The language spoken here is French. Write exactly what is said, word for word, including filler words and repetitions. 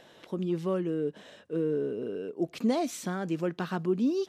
Premier vol euh, euh, au C N E S, hein, des vols paraboliques.